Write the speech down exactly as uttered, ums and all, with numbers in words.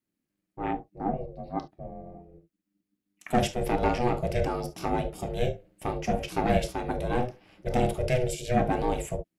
Quand je peux faire de l'argent à côté d'un travail premier, enfin tu vois, je travaille, je travaille à McDonald's, mais d'un autre côté, je me suis dit, ouais, bah non, il faut